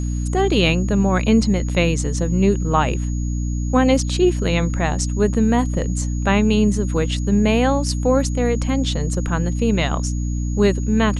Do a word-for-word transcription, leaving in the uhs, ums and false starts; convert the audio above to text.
Studying the more intimate phases of newt life, one is chiefly impressed with the methods by means of which the males force their attentions upon the females, with matrimony.